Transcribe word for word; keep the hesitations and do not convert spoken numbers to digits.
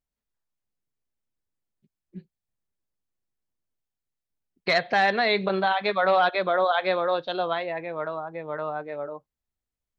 कहता है ना एक बंदा, आगे बढ़ो आगे बढ़ो आगे बढ़ो, चलो भाई आगे बढ़ो आगे बढ़ो आगे बढ़ो।